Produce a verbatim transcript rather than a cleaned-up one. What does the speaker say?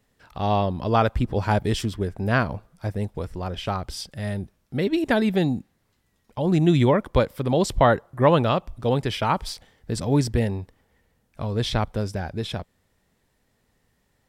um, a lot of people have issues with now, I think, with a lot of shops. And maybe not even only New York, but for the most part, growing up, going to shops, there's always been, oh, this shop does that, this shop.